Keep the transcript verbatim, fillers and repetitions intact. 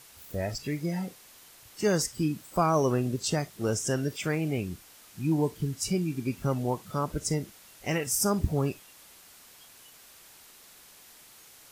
Faster yet? Just keep following the checklist and the training. You will continue to become more competent, and at some point,